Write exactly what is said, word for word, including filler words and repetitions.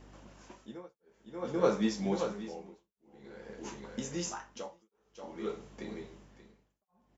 You know, you know, you know what's this most most pudding right? Is this chocolate chocolate thing thing?